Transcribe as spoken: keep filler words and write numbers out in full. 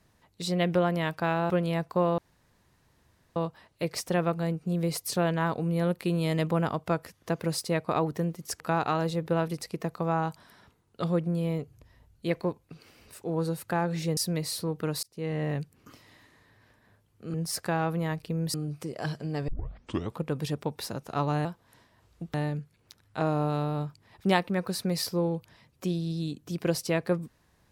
že nebyla nějaká plně jako extravagantní vystřelená umělkyně, nebo naopak ta prostě jako autentická, ale že byla vždycky taková hodně jako v uvozovkách žen smyslu prostě ženská v nějakým, nevím, jako dobře popsat, ale uh, v nějakém jako smyslu tý, tý prostě jako